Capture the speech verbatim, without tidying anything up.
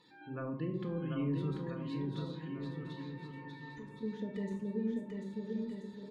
Laudetur Jesus Christus.